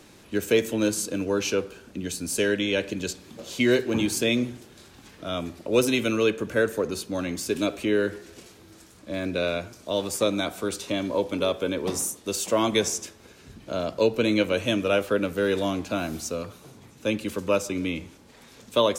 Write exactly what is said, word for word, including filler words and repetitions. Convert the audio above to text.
your faithfulness in worship and your sincerity. I can just hear it when you sing. Um, I wasn't even really prepared for it this morning, sitting up here, and uh, all of a sudden that first hymn opened up, and it was the strongest uh, opening of a hymn that I've heard in a very long time. So thank you for blessing me. Felt like